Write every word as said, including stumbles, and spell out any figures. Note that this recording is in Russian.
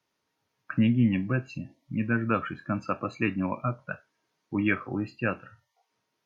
Княгиня Бетси, не дождавшись конца последнего акта, уехала из театра.